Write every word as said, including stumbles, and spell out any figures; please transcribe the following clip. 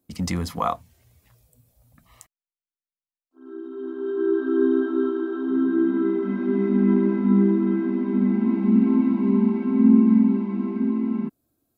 you can do as well.